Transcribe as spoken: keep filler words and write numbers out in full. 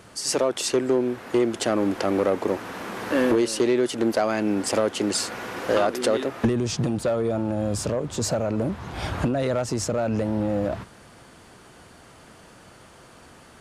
ስራዎች ሲሉም ይሄን ብቻ ነው የምታንጎራጉረው ወይስ የሌሎች ድምጻውያን ስራዎችንስ አትጫወተው? ሌሎች ድምጻውያን ስራዎች እሰራለሁ እና የራሴ ስራ አለኝ